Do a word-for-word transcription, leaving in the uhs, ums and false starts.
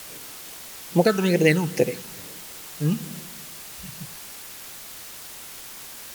මොකද්ද මේකට දෙන උත්තරේ? හ්ම්